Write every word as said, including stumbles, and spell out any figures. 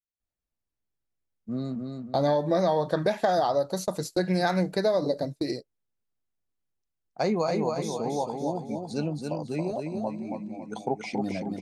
امم انا هو هو كان بيحكي على قصه في السجن يعني وكده، ولا كان في ايه؟ ايوه ايوه، بص، هو اخوه بيتظلم في قضيه وما بي- بيخرجش منها.